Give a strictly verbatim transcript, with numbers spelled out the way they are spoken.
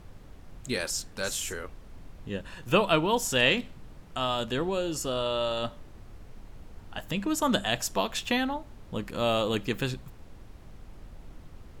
Yes, that's true. Yeah. Though I will say, uh, there was, uh, I think it was on the Xbox channel, like, uh, like if it's,